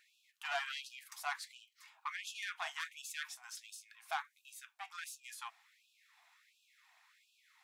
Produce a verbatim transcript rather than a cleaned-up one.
G'day mate, here from Saxony. I'm going to show you how to play yakety sax in this lesson. In fact, it's a big lesson yourself.